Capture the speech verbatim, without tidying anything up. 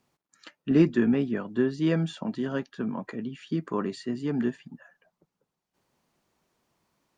Les deux meilleurs deuxièmes sont directement qualifiés pour les seizièmes de finale.